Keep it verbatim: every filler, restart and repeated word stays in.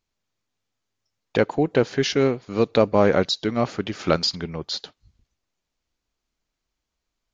Der Kot der Fische wird dabei als Dünger für die Pflanzen genutzt.